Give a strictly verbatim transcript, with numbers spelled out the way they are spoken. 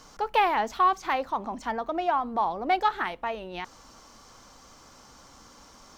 ก็แกชอบใช้ของของฉันแล้วก็ไม่ยอมบอกแล้วแม่ก็หายไปอย่างเงี้ย